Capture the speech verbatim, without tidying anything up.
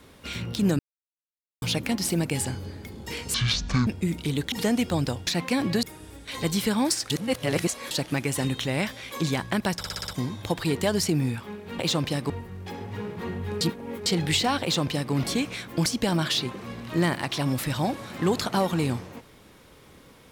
qui nomme chacun de ces magasins. Système U et le club d'indépendants. Chacun de... La différence, chaque magasin Leclerc, il y a un patron propriétaire de ces murs. Et Jean-Pierre Gontier. Michel Bouchard et Jean-Pierre Gontier ont le supermarché. L'un à Clermont-Ferrand, l'autre à Orléans.